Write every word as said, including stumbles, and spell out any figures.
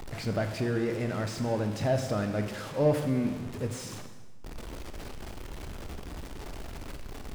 of bacteria in our small intestine. Like often it's